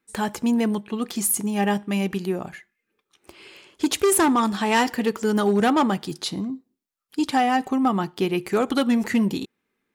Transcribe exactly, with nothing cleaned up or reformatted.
tatmin ve mutluluk hissini yaratmayabiliyor. Hiçbir zaman hayal kırıklığına uğramamak için hiç hayal kurmamak gerekiyor. Bu da mümkün değil.